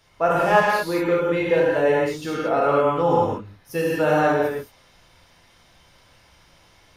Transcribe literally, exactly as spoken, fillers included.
Perhaps we could meet at the institute around noon, since I have a